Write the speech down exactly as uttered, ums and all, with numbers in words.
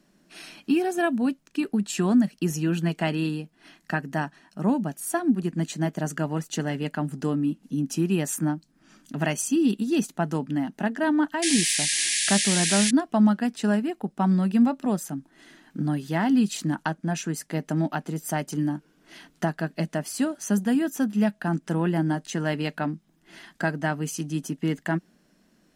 И разработки ученых из Южной Кореи, когда робот сам будет начинать разговор с человеком в доме. Интересно. В России есть подобная программа «Алиса», которая должна помогать человеку по многим вопросам. Но я лично отношусь к этому отрицательно, так как это все создается для контроля над человеком. Когда вы сидите перед компьютером,